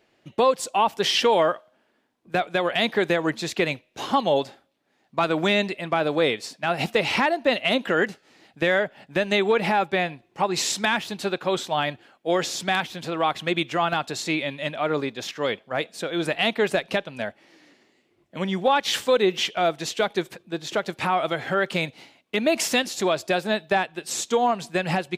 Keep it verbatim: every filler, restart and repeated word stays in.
boats off the shore that, that were anchored there were just getting pummeled by the wind and by the waves. Now, if they hadn't been anchored there, then they would have been probably smashed into the coastline or smashed into the rocks, maybe drawn out to sea and, and utterly destroyed, right? So it was the anchors that kept them there. And when you watch footage of destructive, the destructive power of a hurricane, it makes sense to us, doesn't it, that, that storms then has become